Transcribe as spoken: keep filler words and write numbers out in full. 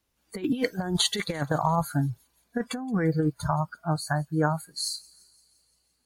They eat lunch together often, but don't really talk outside the office.